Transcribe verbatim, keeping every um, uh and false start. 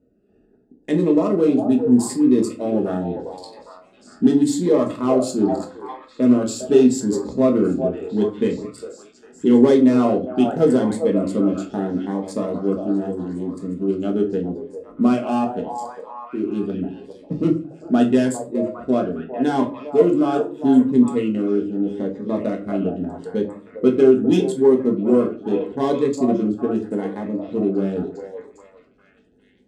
And in a lot of ways, we can see this all around us. I mean, we see our houses and our spaces cluttered with things. You know, right now, because I'm spending so much time outside working on remotes and doing other things, my office is a mess. My desk is cluttered. Now, there's not food containers and such, it's not that kind of mess, but, but there's weeks worth of work, the projects that have been finished that I haven't put away.